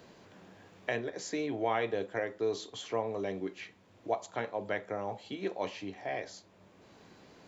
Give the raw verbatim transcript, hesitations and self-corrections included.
And let's see why the character's strong language, what kind of background he or she has.